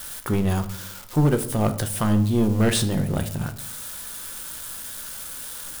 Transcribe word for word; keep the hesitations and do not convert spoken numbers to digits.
Greenough, who would have thought to find you mercenary like that?